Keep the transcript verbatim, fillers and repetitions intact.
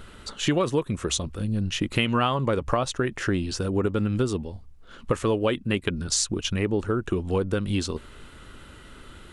She was looking for something, and she came round by the prostrate trees that would have been invisible, but for the white nakedness which enabled her to avoid them easily.